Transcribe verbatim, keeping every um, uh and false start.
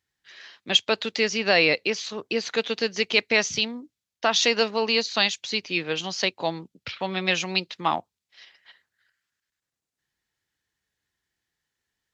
Mas para tu teres ideia, esse, esse que eu estou a dizer que é péssimo, está cheio de avaliações positivas, não sei como, o perfume é mesmo muito mau.